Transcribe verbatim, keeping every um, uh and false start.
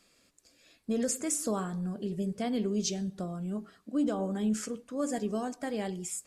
Nello stesso anno il ventenne Luigi Antonio guidò una infruttuosa rivolta realista.